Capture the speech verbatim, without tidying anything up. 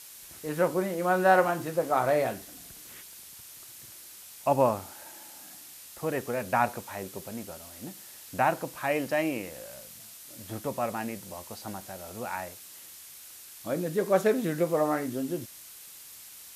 यसमा कुनै इमान्दार मान्छे त हराइहाल्छ। अब थोरै कुरा डार्क फाइलको पनि गरौँ हैन। डार्क फाइल चाहिँ झुटो प्रमाणित भएको समाचारहरू आए होइन, त्यो कसरी झुटो प्रमाणित हुन्छ?